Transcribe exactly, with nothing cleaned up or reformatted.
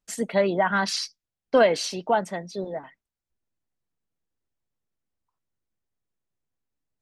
是可以让他习对习惯成自然。